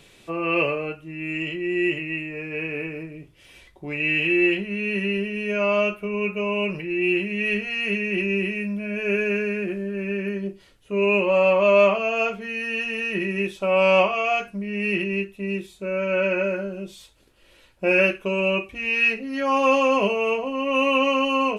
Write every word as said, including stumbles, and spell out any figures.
die, quia tu Domine suavis admittis es, et copio